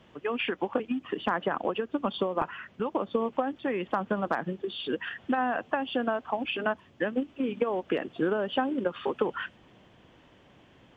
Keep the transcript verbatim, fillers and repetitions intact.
优势不会因此下降。我就这么说吧，如果说关税上升了百分之十，那但是呢，同时呢，人民币又贬值了相应的幅度。